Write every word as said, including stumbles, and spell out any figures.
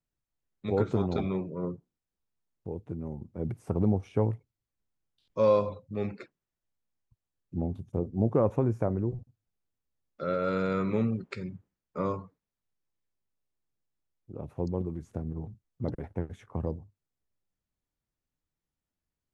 في ممكن اوضه في اوضه النوم. النوم، اه. في اوضه النوم. آه، بتستخدمه في الشغل؟ اه ممكن. ممكن تستخدم- ممكن الاطفال يستعملوه؟ آه ممكن. اه. الاطفال برضو بيستعملوه، ما بيحتاجش كهرباء.